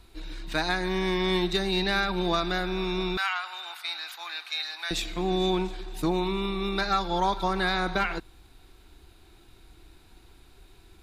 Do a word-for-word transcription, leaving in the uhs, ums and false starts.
فأنجيناه ومن معه في الفلك المشحون ثم أغرقنا بعد